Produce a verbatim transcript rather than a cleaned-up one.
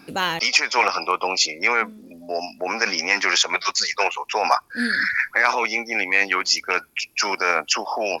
对吧？的确做了很多东西，因为我我们的理念就是什么都自己动手做嘛。嗯。然后营地里面有几个住的住户，